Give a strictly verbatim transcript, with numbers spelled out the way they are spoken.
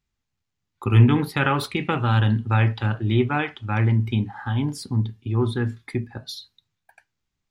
Gründungsherausgeber waren Walter Lewald, Valentin Heinz und Joseph Cüppers.